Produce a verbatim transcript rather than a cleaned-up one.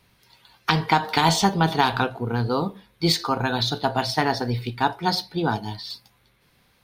En cap cas s'admetrà que el corredor discórrega sota parcel·les edificables privades.